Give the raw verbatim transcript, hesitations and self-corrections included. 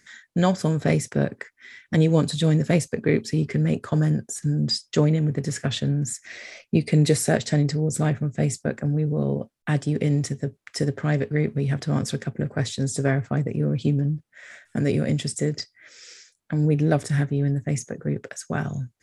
not on Facebook, and you want to join the Facebook group so you can make comments and join in with the discussions, you can just search Turning Towards Life on Facebook, and we will add you into the to the private group where you have to answer a couple of questions to verify that you're a human and that you're interested. And we'd love to have you in the Facebook group as well.